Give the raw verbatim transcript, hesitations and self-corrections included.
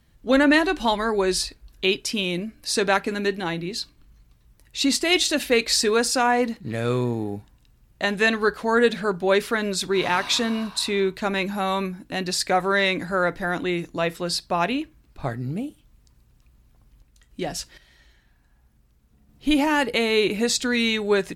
When Amanda Palmer was eighteen, so back in the mid nineties, she staged a fake suicide. No. And then recorded her boyfriend's reaction to coming home and discovering her apparently lifeless body. Pardon me? Yes. He had a history with